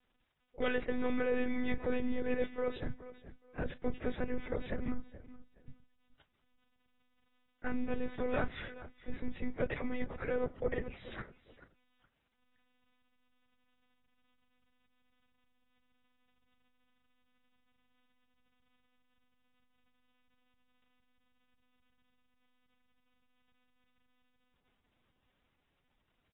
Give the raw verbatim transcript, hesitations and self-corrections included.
¿Cuál es el nombre del muñeco de nieve de Frozen? Haz podcast en Frozen. Ándale, Olaf. Es un simpático muñeco creado por Elsa.